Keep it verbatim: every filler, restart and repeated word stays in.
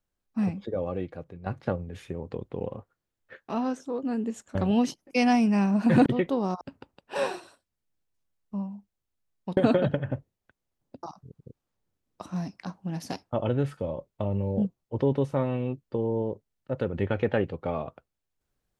はい。こっちが悪いかってなっちゃうんですよ、弟は。ああ、そうなんですか。はい。申し訳ないな。弟は、うんあ、はい。あ、ごめんなさい。あ、あれですか、あの、うん、弟さんと、例えば出かけたりとか、